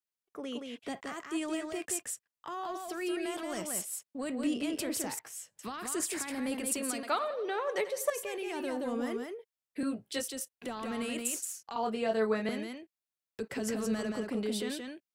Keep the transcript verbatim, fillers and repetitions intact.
that at the Olympics, all three medalists would be intersex. Vox is trying to make it seem like, oh no, they're just like any other woman who just just dominates all the other women because of a medical condition.